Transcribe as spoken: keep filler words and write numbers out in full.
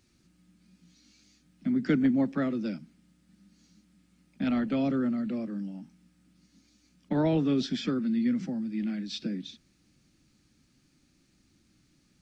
And we couldn't be more proud of them. And our daughter and our daughter-in-law. Or all of those who serve in the uniform of the United States.